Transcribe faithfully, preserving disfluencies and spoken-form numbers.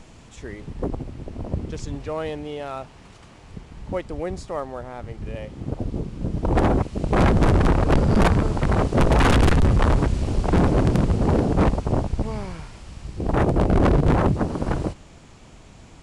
tree. Just enjoying the uh, quite the windstorm we're having today.